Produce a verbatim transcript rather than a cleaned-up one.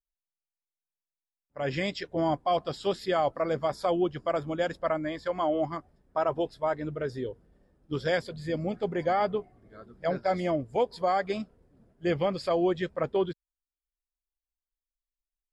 Para a gente, com a pauta social, para levar saúde para as mulheres paranaenses, é uma honra para a Volkswagen no Brasil. Dos restos, dizer muito obrigado. obrigado é um caminhão Volkswagen levando saúde para todos.